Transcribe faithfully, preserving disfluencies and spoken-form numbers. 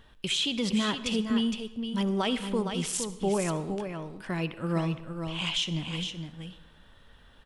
If she does if not, she does take, not me, take me, my life, my will, life be will be spoiled, cried Earl, cried Earl passionately. passionately.